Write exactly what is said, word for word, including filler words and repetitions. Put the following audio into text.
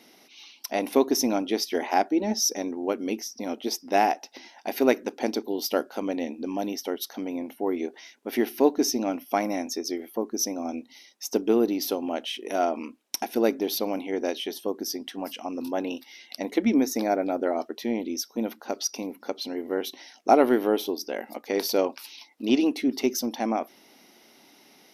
and focusing on just your happiness and what makes, you know, just that, I feel like the pentacles start coming in, the money starts coming in for you. But if you're focusing on finances, or you're focusing on stability so much, um, I feel like there's someone here that's just focusing too much on the money and could be missing out on other opportunities. Queen of Cups, King of Cups in reverse, a lot of reversals there. Okay, so needing to take some time out